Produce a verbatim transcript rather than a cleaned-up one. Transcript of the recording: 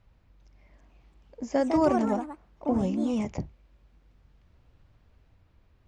Задорнова. Ой, нет.